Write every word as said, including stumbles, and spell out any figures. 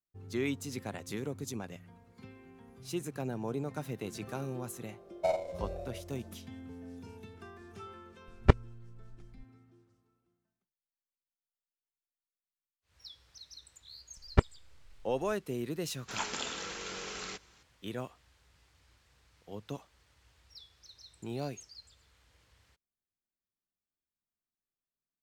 じゅういちじからじゅうろくじまで静かな森のカフェで時間を忘れ、ほっと一息。覚えているでしょうか。色、音、匂い。